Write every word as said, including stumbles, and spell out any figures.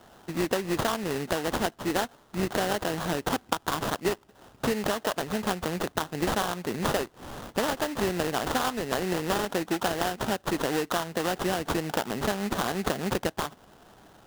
預到二三年度嘅赤字咧，預計咧就係七百八十億，佔咗國民生產總值百分之三點四。咁啊，跟住未來三年裏面咧，據估計咧赤字就會降到咧只係佔國民生產總值嘅百